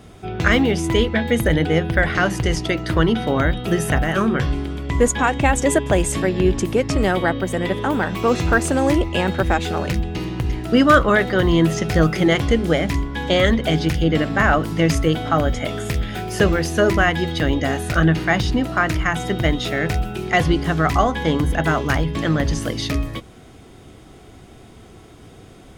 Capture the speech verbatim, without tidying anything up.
I'm your state representative for House District twenty-four, Lucetta Elmer. This podcast is a place for you to get to know Representative Elmer, both personally and professionally. We want Oregonians to feel connected with and educated about their state politics. So we're so glad you've joined us on a fresh new podcast adventure as we cover all things about life and legislation.